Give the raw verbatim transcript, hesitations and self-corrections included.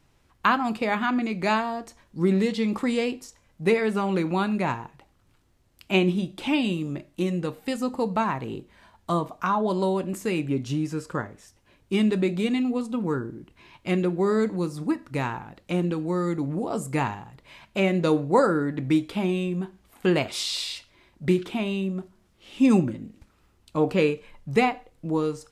I don't care how many gods religion creates, there is only one God. And he came in the physical body of our Lord and Savior, Jesus Christ. In the beginning was the Word, and the Word was with God, and the Word was God, and the Word became flesh, became human. Okay, that was